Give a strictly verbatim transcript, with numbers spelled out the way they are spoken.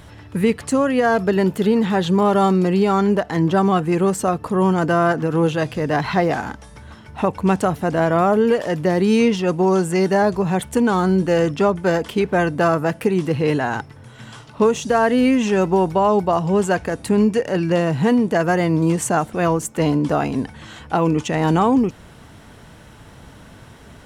ویکتوریا بلندترین هجمارا مریان ده انجام ویروسا کرونا ده ده روژه که ده هیا. حکومت فدرال دریج بو زیده گوهرتنان ده جاب کیپر ده وکری ده هیله. هوشداری جبو باو با هوزک تند لهن دور نیو ساوث ویلز دین داین. او نوچیانا و